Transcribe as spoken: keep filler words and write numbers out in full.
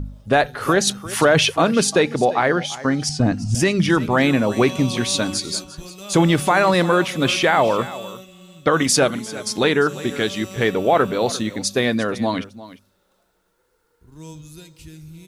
That crisp, fresh, unmistakable Irish Spring scent zings your brain and awakens your senses. So when you finally emerge from the shower, thirty-seven minutes later, because you pay the water bill so you can stay in there as long as you